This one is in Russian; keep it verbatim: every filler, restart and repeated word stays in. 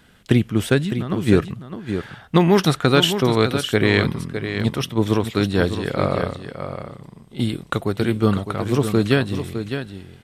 три плюс один, ну, верно. Ну, верно. Ну, можно сказать, ну, что, можно сказать это, скорее, что это скорее не то чтобы взрослые дяди, а, а и какой-то ребенок, а взрослые дяди.